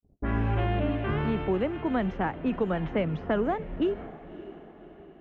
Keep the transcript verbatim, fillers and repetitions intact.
I podem començar, i comencem saludant i